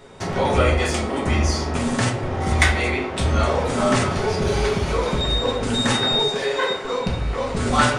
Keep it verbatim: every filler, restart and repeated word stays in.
Hopefully I can get some groupies. Maybe. No. Uh,